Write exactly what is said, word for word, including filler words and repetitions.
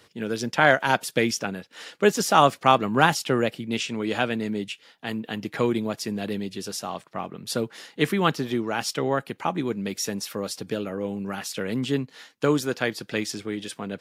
You know, there's entire apps based on it, but it's a solved problem. Raster recognition, where you have an image and, and decoding what's in that image, is a solved problem. So if we wanted to do raster work, it probably wouldn't make sense for us to build our own raster engine. Those are the types of places where you just want to